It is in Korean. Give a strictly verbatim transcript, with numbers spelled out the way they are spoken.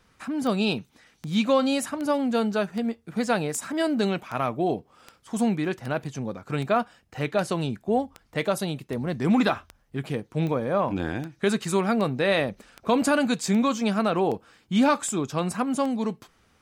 삼성이 이건희 삼성전자 회, 회장의 사면 등을 바라고 소송비를 대납해 준 거다. 그러니까 대가성이 있고 대가성이 있기 때문에 뇌물이다. 이렇게 본 거예요. 네. 그래서 기소를 한 건데 검찰은 그 증거 중에 하나로 이학수 전 삼성그룹